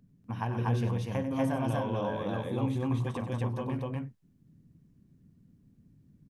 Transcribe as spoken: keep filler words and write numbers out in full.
محل كشري تحب مثلا لو لو في يوم مش تاكل كشري تاكل طاجن.